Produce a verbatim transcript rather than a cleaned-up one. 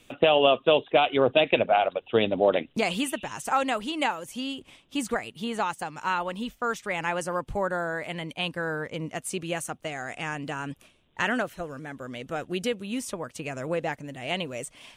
Tell uh, Phil Scott you were thinking about him at three in the morning. Yeah, he's the best. Oh, no, he knows. He He's great. He's awesome. Uh, when he first ran, I was a reporter and an anchor in, at C B S up there, and um, I don't know if he'll remember me, but we did. We used to work together way back in the day. Anyways,